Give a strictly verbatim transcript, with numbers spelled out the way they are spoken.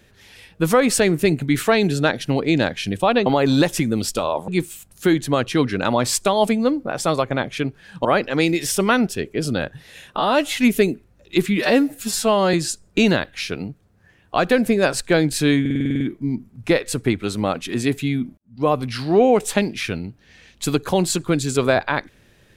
The very same thing can be framed as an action or inaction. If I don't, am I letting them starve? I give food to my children. Am I starving them? That sounds like an action. All right. I mean, it's semantic, isn't it? I actually think if you emphasize inaction, I don't think that's going to get to people as much as if you rather draw attention to the consequences of their act.